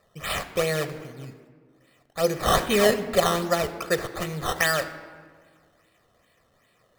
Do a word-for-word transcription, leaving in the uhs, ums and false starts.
He stared at me out of sheer downright Christian terror.